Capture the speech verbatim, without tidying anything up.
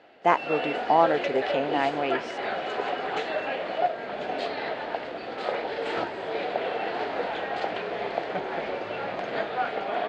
That will do honor to the canine race.